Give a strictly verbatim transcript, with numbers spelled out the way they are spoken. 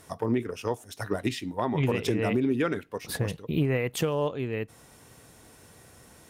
va por Microsoft, está clarísimo, vamos, por ochenta mil millones, por supuesto. Sí, y de hecho, y de